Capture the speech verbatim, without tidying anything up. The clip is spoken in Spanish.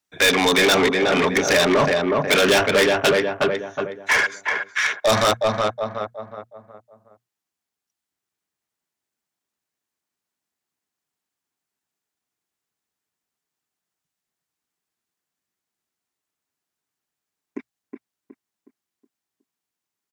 termodinámica, lo que sea, ¿no? Pero ya, pero ya, pero ya, pero ya, pero ya. Ajá, ajá, ajá, ajá, ajá, ajá.